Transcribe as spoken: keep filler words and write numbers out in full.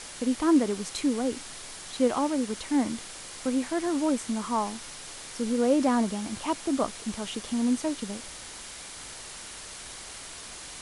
but he found that it was too late. She had already returned, for he heard her voice in the hall. So he lay down again and kept the book until she came in search of it.